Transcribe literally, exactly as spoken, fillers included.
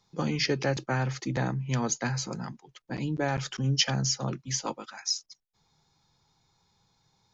با این شدت برف دیدم یازده سالم بود و این برف تو این چند سال بی سابقه است.